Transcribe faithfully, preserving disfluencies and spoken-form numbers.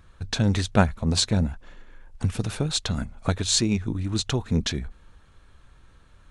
had turned his back on the scanner, and for the first time I could see who he was talking to.